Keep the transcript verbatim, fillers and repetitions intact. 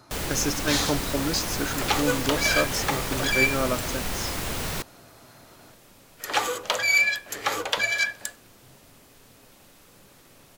Es ist ein Kompromiss zwischen hohem Durchsatz und geringer Latenz.